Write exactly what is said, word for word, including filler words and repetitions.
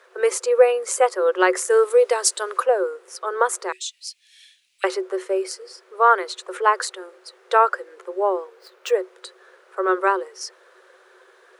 A misty rain settled like silvery dust on clothes, on mustaches, wetted the faces, varnished the flagstones, darkened the walls, dripped from umbrellas.